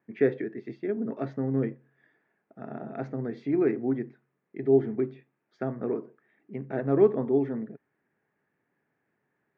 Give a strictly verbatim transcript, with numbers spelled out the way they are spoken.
частью этой системы, но основной, основной силой будет и должен быть сам народ. И народ, он должен